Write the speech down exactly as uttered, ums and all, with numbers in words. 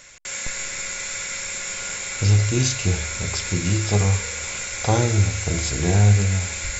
записки экспедитора тайной канцелярии